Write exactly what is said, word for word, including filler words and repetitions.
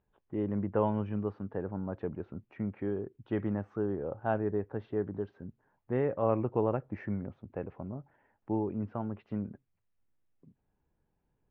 Diyelim bir dağın ucundasın, telefonunu açabiliyorsun. Çünkü cebine sığıyor, her yere taşıyabilirsin ve ağırlık olarak düşünmüyorsun telefonu. Bu insanlık için